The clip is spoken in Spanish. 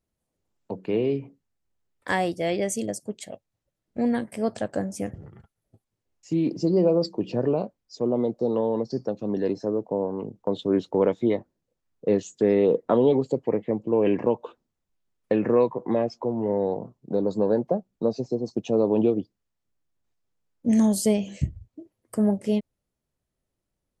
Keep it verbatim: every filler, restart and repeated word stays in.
Ok. A ella, ella sí la escuchó. Una que otra canción. Sí, sí he llegado a escucharla, solamente no, no estoy tan familiarizado con, con su discografía. Este, a mí me gusta, por ejemplo, el rock, el rock más como de los noventa. No sé si has escuchado a Bon Jovi. No sé, como que